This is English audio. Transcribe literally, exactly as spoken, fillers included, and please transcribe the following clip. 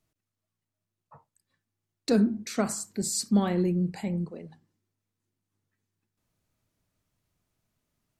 Don't trust the smiling penguin.